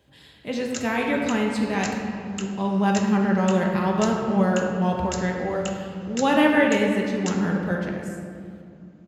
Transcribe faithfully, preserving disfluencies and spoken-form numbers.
Is just guide your clients to that eleven hundred dollars album or wall portrait or whatever it is that you want her to purchase.